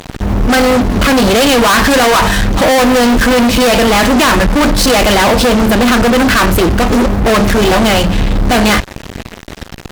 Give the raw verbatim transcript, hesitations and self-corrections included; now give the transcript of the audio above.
มันทำอย่างนี้ได้ไงวะคือเราอะโอนเงินคืนเคลียร์กันแล้วทุกอย่างมันพูดเคลียร์กันแล้วโอเคมึงจะไม่ทำก็ไม่ต้องทำสิก็โอนคืนแล้วไงแต่เนี้ย